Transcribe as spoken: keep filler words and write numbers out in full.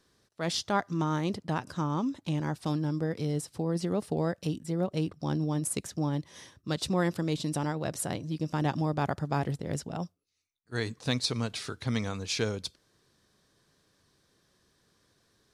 fresh start mind dot com, and our phone number is four oh four, eight oh eight, one one six one. Much more information is on our website. You can find out more about our providers there as well. Great. Thanks so much for coming on the show. It's